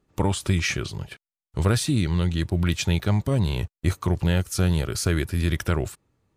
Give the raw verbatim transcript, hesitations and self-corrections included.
просто исчезнуть. В России многие публичные компании, их крупные акционеры, советы директоров,